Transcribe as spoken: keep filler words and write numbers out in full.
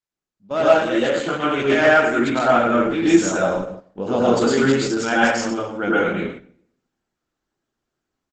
But the extra money we have for each auto we do sell will help us reach this maximum revenue.